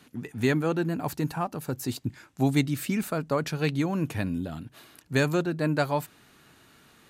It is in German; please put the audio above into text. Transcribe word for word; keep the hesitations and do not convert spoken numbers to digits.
Wer würde denn auf den Tatort verzichten, wo wir die Vielfalt deutscher Regionen kennenlernen? Wer würde denn darauf